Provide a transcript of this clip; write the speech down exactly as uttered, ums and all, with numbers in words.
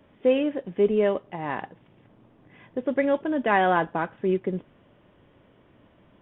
Save video as. This will bring open a dialog box where you can